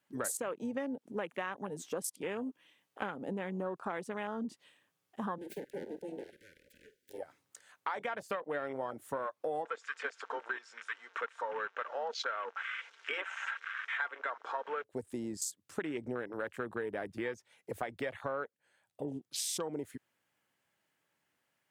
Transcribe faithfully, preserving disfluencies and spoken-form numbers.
Right. So even like that, when it's just you, um, and there are no cars around, helmets are probably... Yeah. I got to start wearing one for all the statistical reasons that you put forward, but also if, having gone public with these pretty ignorant and retrograde ideas, if I get hurt, so many few